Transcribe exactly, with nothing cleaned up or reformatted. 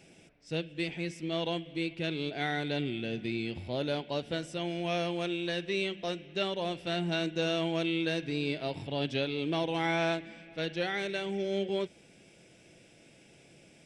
سبح اسم ربك الأعلى الذي خلق فسوى والذي قدر فهدى والذي أخرج المرعى فجعله غثاء